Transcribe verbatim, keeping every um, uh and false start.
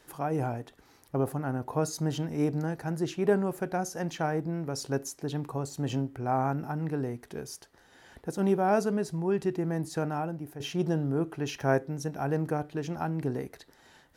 Freiheit. Aber von einer kosmischen Ebene kann sich jeder nur für das entscheiden, was letztlich im kosmischen Plan angelegt ist. Das Universum ist multidimensional und die verschiedenen Möglichkeiten sind alle im Göttlichen angelegt.